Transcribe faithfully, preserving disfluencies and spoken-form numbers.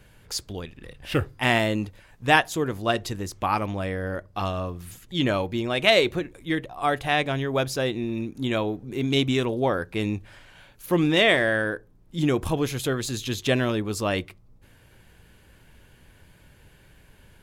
exploited it. Sure. And that sort of led to this bottom layer of, you know, being like, hey, put your our tag on your website and, you know, it, maybe it'll work. And from there, you know, Publisher Services just generally was like,